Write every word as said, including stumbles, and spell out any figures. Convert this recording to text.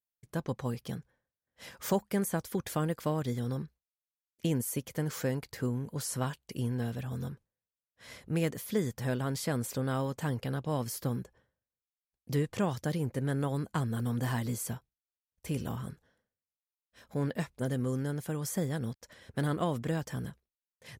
titta på pojken. Chocken satt fortfarande kvar i honom. Insikten sjönk tung och svart in över honom. Med flit höll han känslorna och tankarna på avstånd. Du pratar inte med någon annan om det här, Lisa, tillade han. Hon öppnade munnen för att säga något, men han avbröt henne.